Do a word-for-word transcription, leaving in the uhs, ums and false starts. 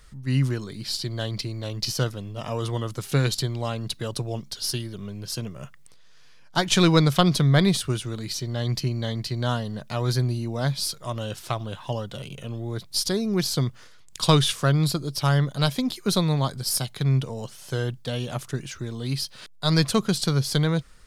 re-released in nineteen ninety-seven that I was one of the first in line to be able to want to see them in the cinema. Actually, when The Phantom Menace was released in nineteen ninety-nine, I was in the U S on a family holiday, and we were staying with some close friends at the time, and I think it was on like the second or third day after its release, and they took us to the cinema.